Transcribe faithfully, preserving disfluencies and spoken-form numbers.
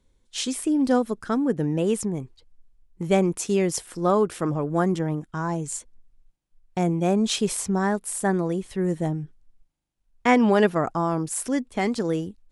She seemed overcome with amazement. Then tears flowed from her wondering eyes. And then she smiled sunnily through them. And one of her arms slid tenderly